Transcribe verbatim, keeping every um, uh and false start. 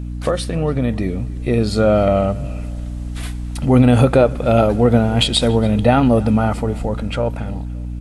First thing we're going to do is uh, we're going to hook up, uh, we're going to, I should say, we're going to download the Maya forty-four control panel.